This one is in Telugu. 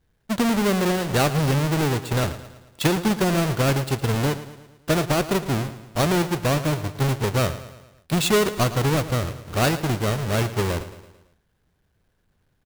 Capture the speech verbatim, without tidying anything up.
పంతొమ్మిది వందల యాభై ఎనిమిదిలో వచ్చిన చల్తీ కా నామ్ గాడి చిత్రంలో తన పాత్రకు అనూప్ బాగా గుర్తుండిపోగా కిషోర్ ఆ తరువాత గాయకుడిగా మారిపోయాడు.